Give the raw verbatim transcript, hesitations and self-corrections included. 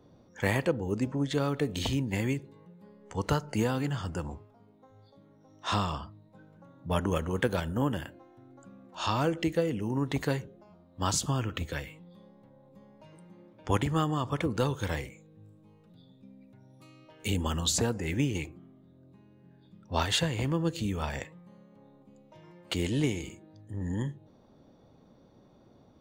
රැට බෝධි පූජාවට ගිහින් නැවිත් පොතක් තියාගෙන හදමු. හා බඩු අඩුවට ගන්න ඕන. හාල් ටිකයි ලූණු ටිකයි මස් මාළු ටිකයි. පොඩි මාමා අපට උදව් කරයි. ඒ මනුස්සයා දෙවියෙක්. වාෂා එහෙමම කීවාය. කෙල්ලේ හ්ම්